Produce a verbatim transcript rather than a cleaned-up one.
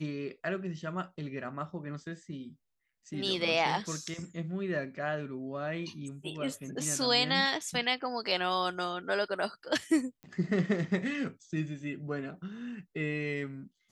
eh, algo que se llama el gramajo, que no sé si, si Ni lo conoces, porque es, ideas. es muy de acá, de Uruguay y un Sí, poco de es- Argentina también. suena, suena como que no, no, no lo conozco. Sí, sí, sí. Bueno,